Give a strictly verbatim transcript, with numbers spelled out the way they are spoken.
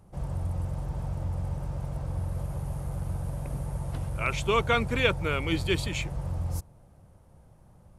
А что конкретно мы здесь ищем?